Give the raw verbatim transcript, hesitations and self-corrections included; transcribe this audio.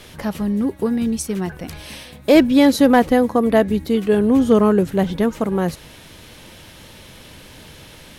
Qu'avons-nous au menu ce matin? Eh bien, ce matin, comme d'habitude, nous aurons le flash d'information.